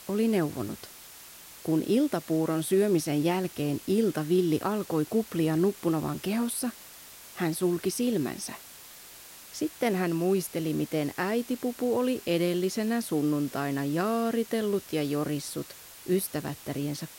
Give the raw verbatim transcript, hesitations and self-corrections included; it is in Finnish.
oli neuvonut. Kun iltapuuron syömisen jälkeen iltavilli alkoi kuplia nuppunovan kehossa, hän sulki silmänsä. Sitten hän muisteli, miten äitipupu oli edellisenä sunnuntaina jaaritellut ja jorissut ystävättäriensä